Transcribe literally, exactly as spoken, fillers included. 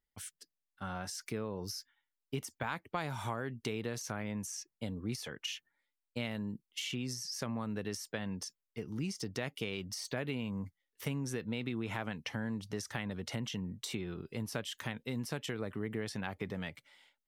uh, skills, it's backed by hard data science and research. And she's someone that has spent at least a decade studying things that maybe we haven't turned this kind of attention to in such kind in such a like rigorous and academic